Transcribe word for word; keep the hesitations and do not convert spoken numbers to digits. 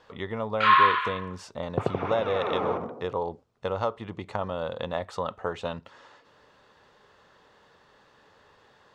You're going to learn great things, and if you let it, it'll it'll it'll help you to become a, an excellent person.